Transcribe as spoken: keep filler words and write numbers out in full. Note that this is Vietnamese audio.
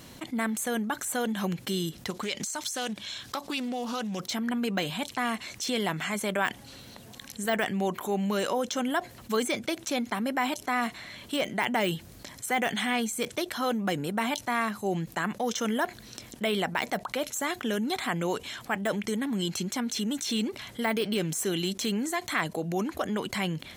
Nam Sơn, Bắc Sơn, Hồng Kỳ thuộc huyện Sóc Sơn có quy mô hơn một trăm năm mươi bảy héc ta, chia làm hai giai đoạn. Giai đoạn một gồm mười ô chôn lấp với diện tích trên tám mươi ba héc ta, hiện đã đầy. Giai đoạn hai diện tích hơn bảy mươi ba héc ta gồm tám ô chôn lấp. Đây là bãi tập kết rác lớn nhất Hà Nội, hoạt động từ năm một nghìn chín trăm chín mươi chín, là địa điểm xử lý chính rác thải của bốn quận nội thành